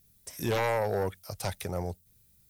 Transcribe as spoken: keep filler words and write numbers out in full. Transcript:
Ja, och attackerna mot